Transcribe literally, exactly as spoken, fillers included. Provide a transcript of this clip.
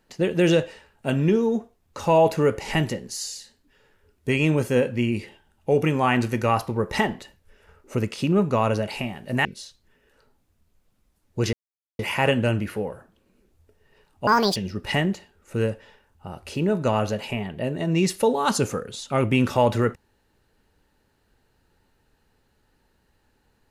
So there, there's a, a new call to repentance, beginning with the, the opening lines of the gospel, repent, for the kingdom of God is at hand. And that's which it hadn't done before. All nations, repent, for the uh, kingdom of God is at hand. And, and these philosophers are being called to repent.